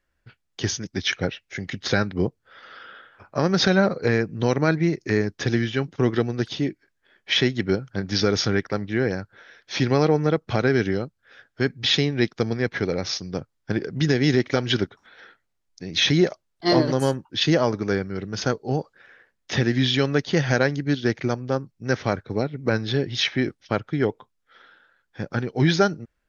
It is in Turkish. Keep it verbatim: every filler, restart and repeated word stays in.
Kesinlikle çıkar. Çünkü trend bu. Ama mesela e, normal bir e, televizyon programındaki şey gibi hani dizi arasına reklam giriyor ya. Firmalar onlara para veriyor ve bir şeyin reklamını yapıyorlar aslında. Hani bir nevi reklamcılık. E, şeyi Evet. anlamam, şeyi algılayamıyorum. Mesela o televizyondaki herhangi bir reklamdan ne farkı var? Bence hiçbir farkı yok. He, Hani o yüzden